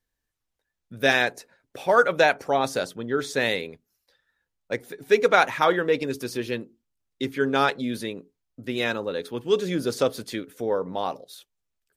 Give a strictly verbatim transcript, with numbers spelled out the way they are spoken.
that part of that process, when you're saying, like, th- think about how you're making this decision if you're not using the analytics. We'll, we'll just use a substitute for models.